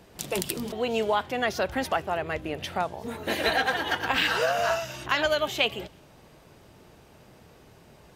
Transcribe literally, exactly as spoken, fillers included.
Thank you. When you walked in, I saw the principal. I thought I might be in trouble. I'm a little shaky.